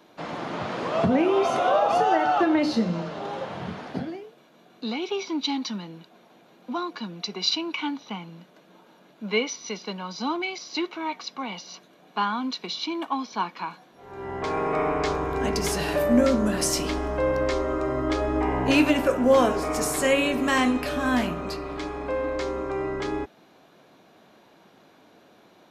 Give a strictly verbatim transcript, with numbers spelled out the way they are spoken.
Please select the mission. Ladies and gentlemen, welcome to the Shinkansen. This is the Nozomi Super Express, bound for Shin Osaka. I deserve no mercy. Even if it was to save mankind.